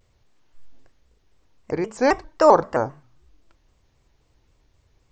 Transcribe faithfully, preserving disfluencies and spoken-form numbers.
рецепт торта